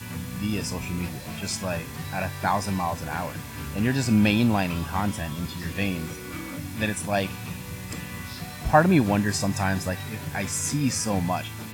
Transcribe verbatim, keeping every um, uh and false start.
via social media, just like at a thousand miles an hour. And you're just mainlining content into your veins. That it's like, part of me wonders sometimes, like, if I see so much,